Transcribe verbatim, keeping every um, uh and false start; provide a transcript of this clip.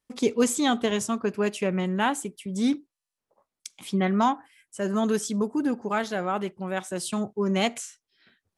qui est aussi intéressant que toi, tu amènes là, c'est que tu dis, finalement, ça demande aussi beaucoup de courage d'avoir des conversations honnêtes